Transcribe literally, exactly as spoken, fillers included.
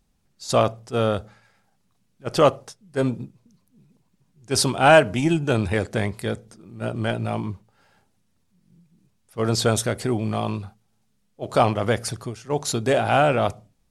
Så att eh, jag tror att den, det som är bilden helt enkelt med, med, för den svenska kronan och andra växelkurser också, det är att